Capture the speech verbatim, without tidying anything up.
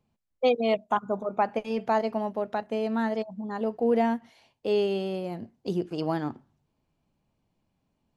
Eh, tanto por parte de padre como por parte de madre, es una locura. eh, y, y bueno,